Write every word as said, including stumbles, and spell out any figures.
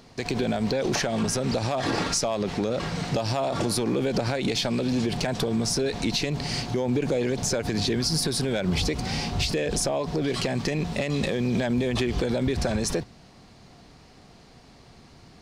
Önümüzdeki dönemde Uşağımızın daha sağlıklı, daha huzurlu ve daha yaşanılabilir bir kent olması için yoğun bir gayret sarf edeceğimizin sözünü vermiştik. İşte sağlıklı bir kentin en önemli önceliklerden bir tanesi de